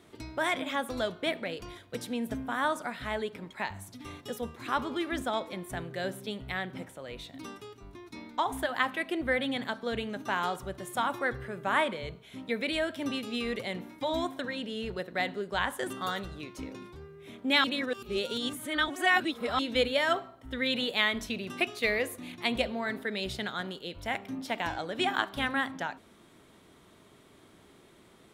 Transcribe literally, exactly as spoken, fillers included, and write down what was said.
But it has a low bitrate, which means the files are highly compressed. This will probably result in some ghosting and pixelation. Also, after converting and uploading the files with the software provided, your video can be viewed in full three D with red blue glasses on YouTube. Now, video, three D and two D pictures, and get more information on the ApeTech, check out olivia off camera dot com.